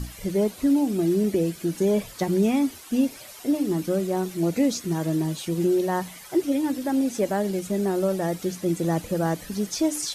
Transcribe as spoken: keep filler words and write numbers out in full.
Pepe Tumu Mayimbe Guze Jamien Di Ningazoya Modus Narana Shulila and Hiringa Dami Sheba listen a lola distance la Peba to the chess